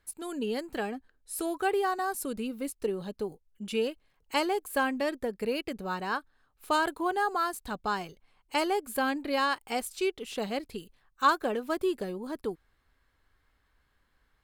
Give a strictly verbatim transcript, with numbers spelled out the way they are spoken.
નું નિયંત્રણ સોગડિયાના સુધી વિસ્તર્યું હતું, જે એલેક્ઝાન્ડર ધ ગ્રેટ દ્વારા ફારઘોનામાં સ્થપાયેલ એલેક્ઝાન્ડ્રિયા એસ્ચીટ શહેરથી આગળ વધી ગયું હતું.